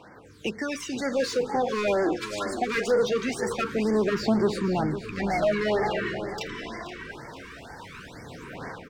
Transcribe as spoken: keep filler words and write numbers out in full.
Et que si Dieu veut secours, euh, ce qu'on va dire aujourd'hui, ce sera pour l'innovation de son âme. Amen.